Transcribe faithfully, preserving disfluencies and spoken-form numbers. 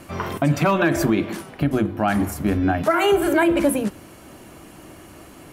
Until next week. I can't believe Brian gets to be a knight. Brian's his knight because he